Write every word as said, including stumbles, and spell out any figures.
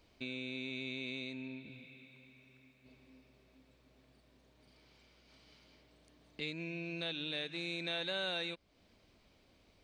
إن الذين لا